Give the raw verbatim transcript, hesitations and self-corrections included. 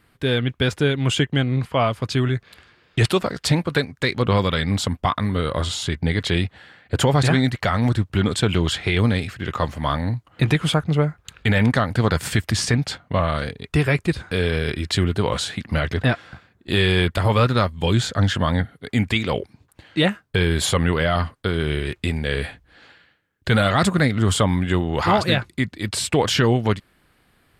det er mit bedste musikminde fra, fra Tivoli. Jeg stod faktisk og tænkte på den dag, hvor du havde været derinde som barn med også set Nick og Jay. Jeg tror faktisk, ja. det var en af de gange, hvor du blev nødt til at låse haven af, fordi der kom for mange. Ja, det kunne sagtens være. En anden gang, det var da halvtreds Cent var det er rigtigt. Øh, i Tivoli. Det var også helt mærkeligt. Ja. Øh, der har været det der Voice-arrangement en del år. Ja. Øh, som jo er øh, en... Øh, den er radiokanal, jo, som jo har oh, ja. et, et, et stort show, hvor de